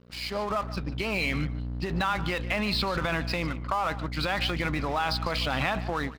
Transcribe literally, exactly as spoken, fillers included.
showed up to the game did not get any sort of entertainment product, which was actually going to be the last question I had for you.